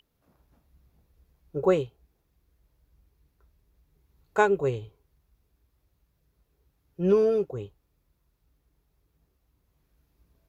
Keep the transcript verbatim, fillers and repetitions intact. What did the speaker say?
ngwe, kangwe, nungwe.